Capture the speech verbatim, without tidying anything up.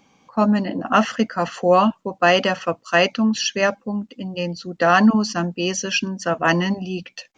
kommen in Afrika vor, wobei der Verbreitungsschwerpunkt in den sudano-sambesischen Savannen liegt.